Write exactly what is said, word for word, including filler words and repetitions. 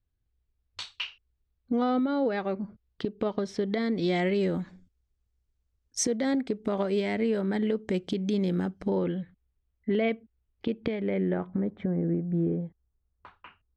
Ngo ma oweko kipoko Sudan i aryo. Sudan kipoko i aryo ma lubbe ki dini mapol leb ki telle lok me cung i wi biye.